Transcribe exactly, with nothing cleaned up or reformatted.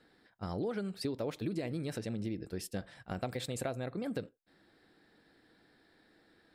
ложен в силу того, что люди, они не совсем индивиды. То есть там, конечно, есть разные аргументы.